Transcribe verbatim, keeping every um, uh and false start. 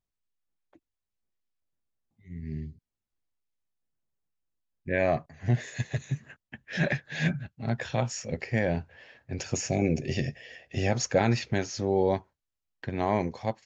Mhm. Ja. Ah, krass, okay. Interessant. Ich, ich habe es gar nicht mehr so genau im Kopf.